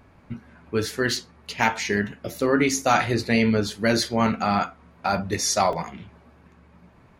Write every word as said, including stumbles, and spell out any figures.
was first captured, authorities thought his name was Rezwan-i Abdessalam.